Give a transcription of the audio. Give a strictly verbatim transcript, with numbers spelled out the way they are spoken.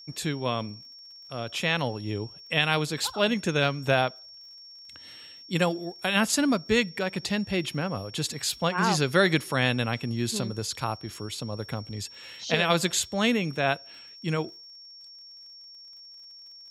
to um, uh, channel you, and I was explaining to them that, you know, and I sent him a big, like a ten-page memo, just explain, because wow. he's a very good friend, and I can use mm-hmm. some of this copy for some other companies. Sure. And I was explaining that, you know,